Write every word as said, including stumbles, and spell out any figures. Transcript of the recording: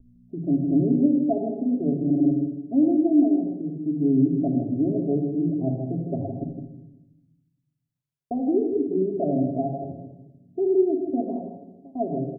He continued his studies in Germany, earning a master's degree from the University of the South. While these degrees are impressive, Cindy is perhaps excited